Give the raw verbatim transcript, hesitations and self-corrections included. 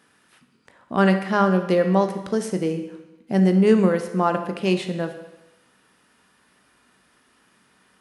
on account of their multiplicity and the numerous modification of